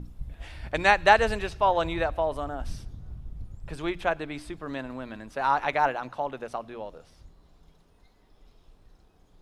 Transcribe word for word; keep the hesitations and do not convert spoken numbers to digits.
And that, that doesn't just fall on you, that falls on us. Because we've tried to be supermen and women and say, I, I got it, I'm called to this, I'll do all this.